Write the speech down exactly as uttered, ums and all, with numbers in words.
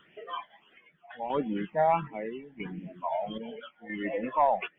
我而家喺元朗御景坊